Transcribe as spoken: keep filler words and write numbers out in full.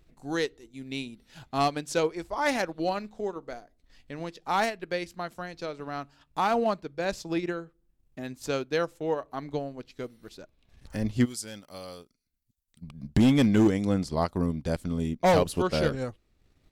grit that you need. Um, and so if I had one quarterback in which I had to base my franchise around, I want the best leader, and so therefore I'm going with Jacoby Brissett. And he was in uh, being in New England's locker room definitely oh, helps with that. Sure. Yeah.